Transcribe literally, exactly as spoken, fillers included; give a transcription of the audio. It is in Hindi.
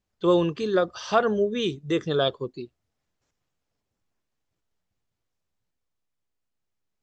तो उनकी लग, हर मूवी देखने लायक होती।